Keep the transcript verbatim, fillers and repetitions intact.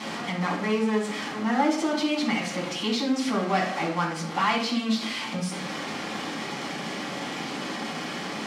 And that raises my lifestyle change, my expectations for what I wanted to buy changed. And